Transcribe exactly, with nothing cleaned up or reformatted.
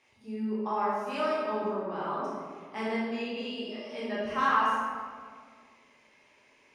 You are feeling overwhelmed, and then maybe in the past